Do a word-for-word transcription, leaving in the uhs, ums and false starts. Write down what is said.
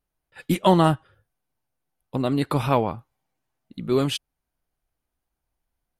I ona... ona mnie kochała. I byłem